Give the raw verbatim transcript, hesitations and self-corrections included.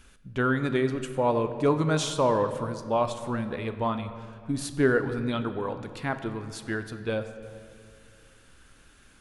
During the days which followed, Gilgamesh sorrowed for his lost friend Eabani, whose spirit was in the underworld, the captive of the spirits of death.